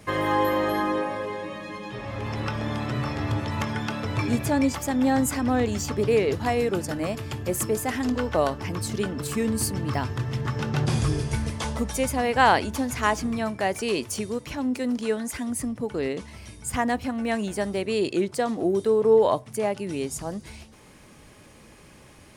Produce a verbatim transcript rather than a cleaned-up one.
이천이십삼년 삼월 이십일일 화요일 오전에 에스비에스 한국어 간추린 주요 뉴스입니다. 국제사회가 이천사십년까지 지구 평균 기온 상승폭을 산업혁명 이전 대비 일 점 오 도로 억제하기 위해선